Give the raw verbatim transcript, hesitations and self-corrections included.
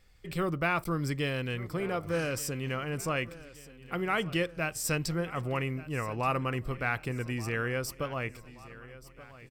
take care of the bathrooms again and clean up this, and you know, and it's like, I mean, I get that sentiment of wanting, you know, a lot of money put back into these areas, but like,